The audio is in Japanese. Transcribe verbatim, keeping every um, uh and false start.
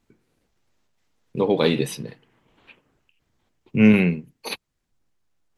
の方がいいですね。うん。